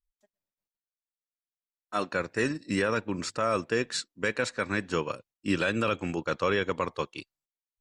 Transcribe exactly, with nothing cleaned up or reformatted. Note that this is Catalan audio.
Al cartell hi ha de constar el text "beques Carnet Jove" i l'any de la convocatòria que pertoqui.